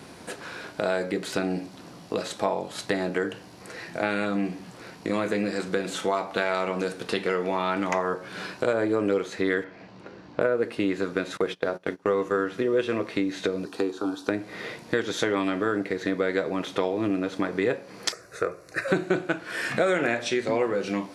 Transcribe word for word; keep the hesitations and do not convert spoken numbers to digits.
uh, Gibson Les Paul Standard. Um, the only thing that has been swapped out on this particular one are, uh, you'll notice here, uh, the keys have been switched out to Grover's. The original keys still in the case on this thing. Here's the serial number in case anybody got one stolen, and this might be it. So, other than that, she's all original.